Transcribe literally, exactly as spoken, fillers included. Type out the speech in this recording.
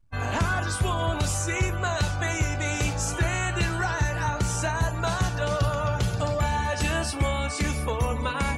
I just wanna see my baby standing right outside my door. Oh, I just want you for my